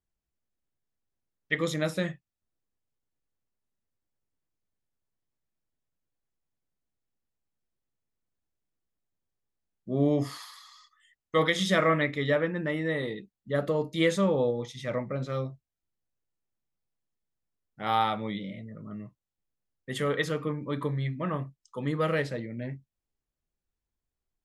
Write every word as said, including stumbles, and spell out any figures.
¿Qué cocinaste? Uf. ¿Pero qué chicharrones? ¿Que ya venden ahí de ya todo tieso o chicharrón prensado? Ah, muy bien, hermano. De hecho, eso com- hoy comí, bueno, comí barra desayuné.